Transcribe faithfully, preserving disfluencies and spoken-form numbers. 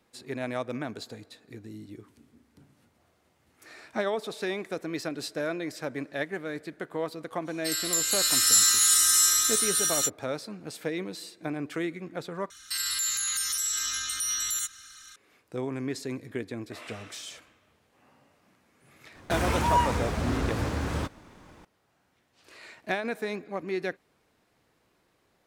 in any other member state in the E U. I also think that the misunderstandings have been aggravated because of the combination of the circumstances. It is about a person as famous and intriguing as a rock. The only missing ingredient is drugs. And on the top of that, media. Anything what media